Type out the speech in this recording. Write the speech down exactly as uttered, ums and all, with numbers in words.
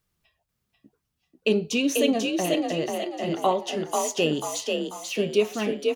inducing, inducing a, a, a, an altered state, state through different, through